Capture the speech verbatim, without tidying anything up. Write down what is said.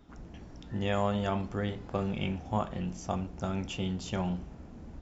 Neil Yumphreys Png Eng Huat and Sam Tan Chin Siong